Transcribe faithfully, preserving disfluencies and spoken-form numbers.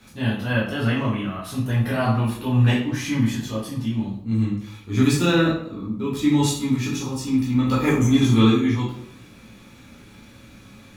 Ne, to je, to je zajímavý, no. Já jsem tenkrát byl v tom nejužším vyšetřovacím týmu. Mm-hmm. Takže vy jste byl přímo s tím vyšetřovacím týmem také uvnitř Vily, když ho